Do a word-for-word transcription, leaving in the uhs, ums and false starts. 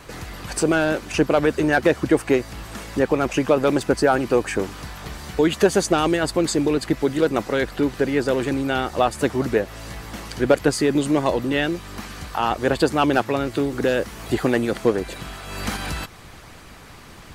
chceme připravit i nějaké chuťovky, jako například velmi speciální talk show. Pojďte se s námi aspoň symbolicky podílet na projektu, který je založený na lásce k hudbě. Vyberte si jednu z mnoha odměn a vyražte s námi na planetu, kde ticho není odpověď.